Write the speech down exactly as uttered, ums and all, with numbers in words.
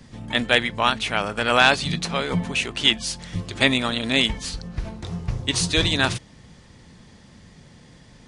and baby bike trailer that allows you to tow or push your kids depending on your needs. It's sturdy enough